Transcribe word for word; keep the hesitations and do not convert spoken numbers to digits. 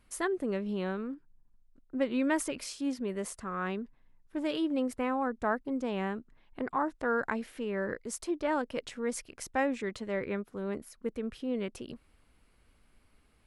something of him. But you must excuse me this time, for the evenings now are dark and damp, and Arthur, I fear, is too delicate to risk exposure to their influence with impunity."